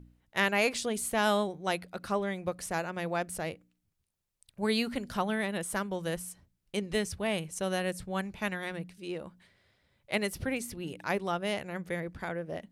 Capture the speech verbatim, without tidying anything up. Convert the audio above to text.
And I actually sell like a coloring book set on my website where you can color and assemble this in this way so that it's one panoramic view. And it's pretty sweet. I love it, and I'm very proud of it.